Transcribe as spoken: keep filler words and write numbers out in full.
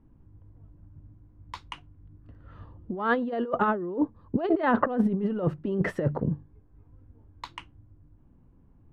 One yellow arrow wey dey across the middle of pink circle.